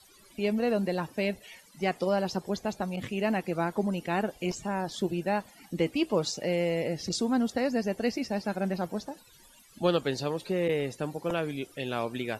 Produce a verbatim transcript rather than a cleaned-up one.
diciembre, donde la Fed, ya todas las apuestas también giran a que va a comunicar esa subida de tipos. Eh, ¿Se suman ustedes desde Tresis a esas grandes apuestas? Bueno, pensamos que está un poco en la, en la obligación